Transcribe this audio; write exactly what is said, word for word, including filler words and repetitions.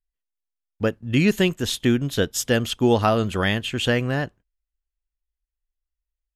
But do you think the students at STEM School Highlands Ranch are saying that?